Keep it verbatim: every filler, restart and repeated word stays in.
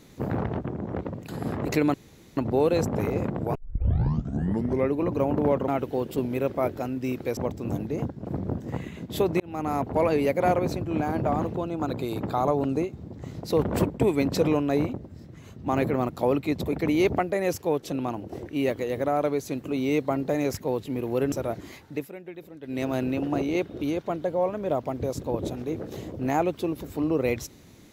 ఇక్కడ మనం బోర్ వేస్తే రెండు వందల అడుగులు గ్రౌండ్ వాటర్ నాటుకోవచ్చు. మిరప, కంది, పెసపడుతుందండి. సో దీని మన పొలం ఎకరా అరవై సెంట్లు ల్యాండ్ ఆనుకొని మనకి కాలువ ఉంది. సో చుట్టూ వెంచర్లు ఉన్నాయి. మనం ఇక్కడ మన కౌలుకి ఇచ్చుకో ఇక్కడ ఏ పంట అయినా వేసుకోవచ్చు అండి. మనం ఈ ఎక ఎకరా అరవై సెంట్లు ఏ పంట అయినా వేసుకోవచ్చు. మీరు వరిని సరే డిఫరెంట్ డిఫరెంట్ నిమ్మ నిమ్మ ఏ ఏ పంట కావాలన్నా మీరు ఆ పంట వేసుకోవచ్చు అండి. నేల చులుపు ఫుల్ రెడ్